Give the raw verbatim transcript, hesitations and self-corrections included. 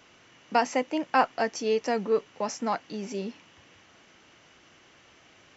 but setting up A theatre group was not easy